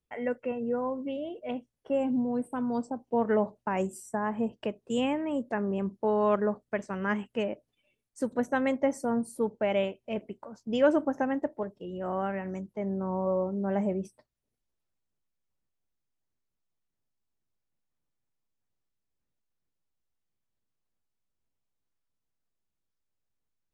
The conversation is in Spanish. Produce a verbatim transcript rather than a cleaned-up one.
Lo que yo vi es que es muy famosa por los paisajes que tiene y también por los personajes que supuestamente son súper e- épicos. Digo supuestamente porque yo realmente no, no las he visto.